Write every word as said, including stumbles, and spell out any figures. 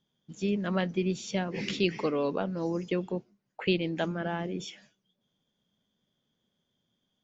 n'amadirishya bukigoroba ni uburyo bwo kwirinda Malariya